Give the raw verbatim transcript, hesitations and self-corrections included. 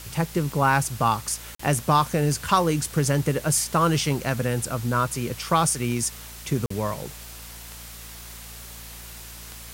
protective glass box as Bach and his colleagues presented astonishing evidence of Nazi atrocities to the world.